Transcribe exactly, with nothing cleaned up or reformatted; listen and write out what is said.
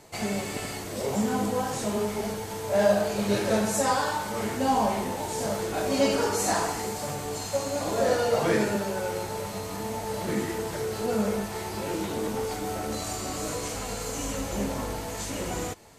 On envoie sur le fond. Euh, il est comme ça. Non, il est comme ça. Il est comme ça. Euh, oui. Oui. Oui.